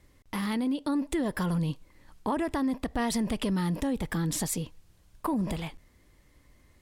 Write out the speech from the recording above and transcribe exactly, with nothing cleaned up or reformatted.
Ääneni on työkaluni. Odotan, että pääsen tekemään töitä kanssasi. Kuuntele.